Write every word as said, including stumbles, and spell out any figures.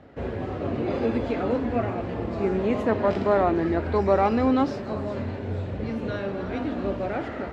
Все-таки, а вот бараны. Пивница под баранами. А кто бараны у нас? Не знаю, вот видишь, два барашка.